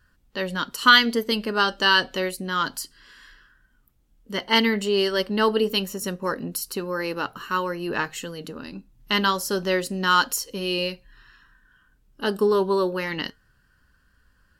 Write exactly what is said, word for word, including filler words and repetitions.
There's not time to think about that. There's not the energy. Like, nobody thinks it's important to worry about how are you actually doing. And also there's not a a global awareness.